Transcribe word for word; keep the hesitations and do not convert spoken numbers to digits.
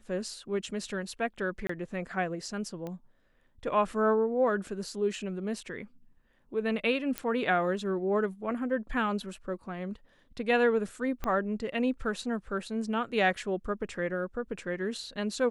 office, which Mister Inspector appeared to think highly sensible, to offer a reward for the solution of the mystery. Within eight and forty hours, a reward of one hundred pounds was proclaimed, together with a free pardon to any person or persons not the actual perpetrator or perpetrators, and so